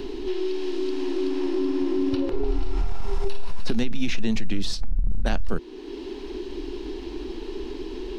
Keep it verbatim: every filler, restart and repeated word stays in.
So maybe you should introduce that first.